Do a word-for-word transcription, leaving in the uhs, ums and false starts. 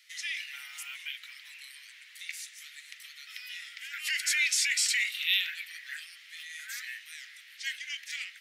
fifteen sixteen. Yeah. Take it up top.